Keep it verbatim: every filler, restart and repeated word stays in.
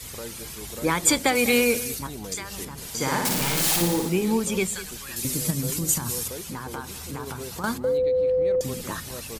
야채 따위를 납작 납작 얇고 뇌모지게 썰어서 뜻하는 후사 나박 나박과 입니다.